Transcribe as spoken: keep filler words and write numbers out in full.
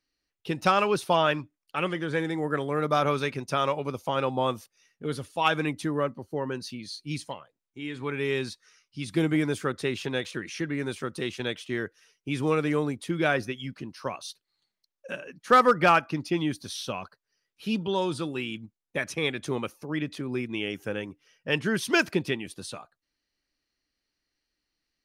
Quintana was fine. I don't think there's anything we're going to learn about Jose Quintana over the final month. It was a five-inning, two-run performance. He's he's fine. He is what it is. He's going to be in this rotation next year. He should be in this rotation next year. He's one of the only two guys that you can trust. Uh, Trevor Gott continues to suck. He blows a lead that's handed to him, a three to two lead in the eighth inning. And Drew Smith continues to suck.